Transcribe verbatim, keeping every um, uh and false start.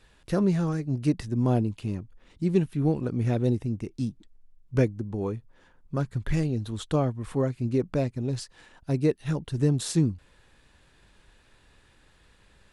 Tell me how I can get to the mining camp, even if you won't let me have anything to eat," begged the boy. "My companions will starve before I can get back unless I get help to them soon."